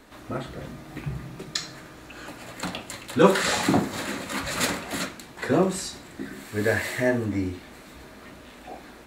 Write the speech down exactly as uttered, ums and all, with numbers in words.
Marshmallow. Look, comes with a handy